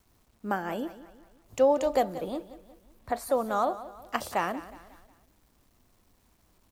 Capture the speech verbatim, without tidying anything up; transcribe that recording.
Mae, dod o Gymru, personol, allan.